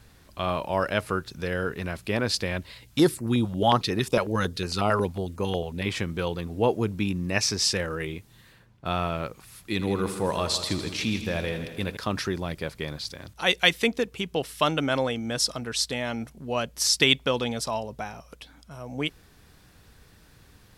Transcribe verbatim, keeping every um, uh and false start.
uh, our effort there in Afghanistan. If we wanted, if that were a desirable goal, nation building, what would be necessary uh, in order for us to achieve that in, in a country like Afghanistan? I, I think that people fundamentally misunderstand what state building is all about. Um, we